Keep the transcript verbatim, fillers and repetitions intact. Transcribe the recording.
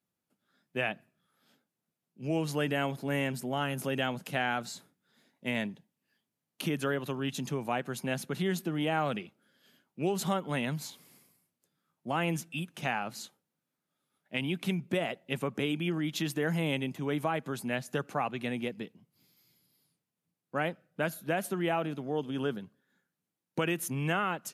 that wolves lay down with lambs, lions lay down with calves, and kids are able to reach into a viper's nest. But here's the reality. Wolves hunt lambs, lions eat calves, and you can bet if a baby reaches their hand into a viper's nest, they're probably going to get bitten. Right? That's, that's the reality of the world we live in. But it's not